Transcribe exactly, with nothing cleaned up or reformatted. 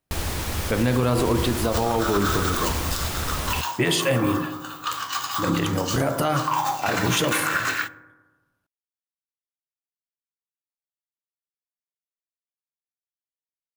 Pewnego razu ojciec zawołał go i powiedział: wiesz, Emil, będziesz miał brata albo siostrę.